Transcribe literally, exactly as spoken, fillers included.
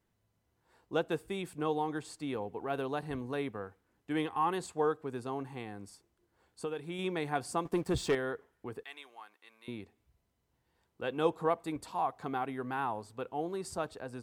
Let the thief no longer steal, but rather let him labor, doing honest work with his own hands, so that he may have something to share with anyone in need. Let no corrupting talk come out of your mouths, but only such as is